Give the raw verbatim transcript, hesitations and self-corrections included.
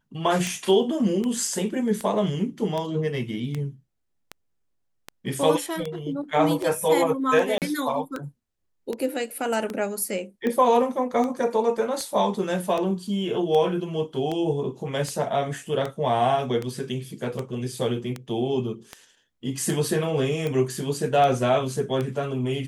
Mas todo mundo sempre me fala muito mal do Renegade. Me falou Poxa, que é um nunca me carro que atola disseram mal até no dele, não. asfalto. O que foi que falaram pra você? E falaram que é um carro que atola até no asfalto, né? Falam que o óleo do motor começa a misturar com a água e você tem que ficar trocando esse óleo o tempo todo. E que se você não lembra, ou que se você dá azar, você pode estar no meio